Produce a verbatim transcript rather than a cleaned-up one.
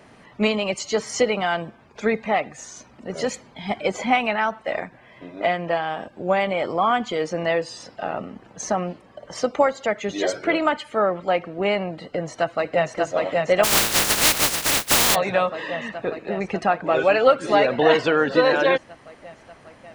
meaning it's just sitting on three pegs. It's right. just, it's hanging out there. Mm-hmm. And uh, when it launches, and there's um, some support structures, yeah, just pretty yeah. much for like wind and stuff like that, stuff like that. They don't want, you know, like that, stuff like that, we could talk about what it looks like. Yeah, blizzards, you know.